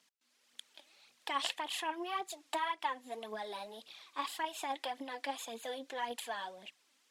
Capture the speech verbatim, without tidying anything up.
Gall berfformiad da ganddyn nhw eleni effaith ar gefnogaeth y ddwy blaid fawr.